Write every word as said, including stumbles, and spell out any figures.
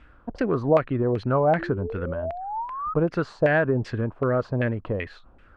It was lucky there was no accident to the men, but it's a sad incident for us in any case.